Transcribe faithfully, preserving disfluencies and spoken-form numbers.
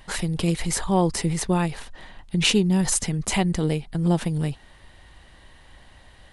Finn gave his all to his wife, and she nursed him tenderly and lovingly.